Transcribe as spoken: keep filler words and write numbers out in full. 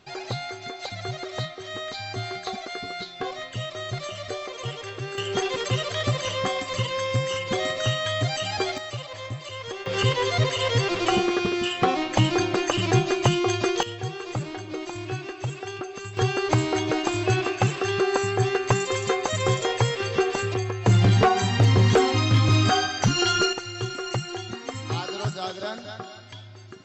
जागरण